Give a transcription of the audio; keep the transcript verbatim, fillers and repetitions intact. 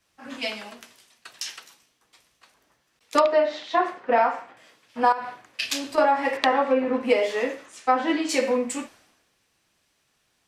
Wymieniu. To też sześć praw na półtora hektarowej rubieży. Sparzyli się buńczucy.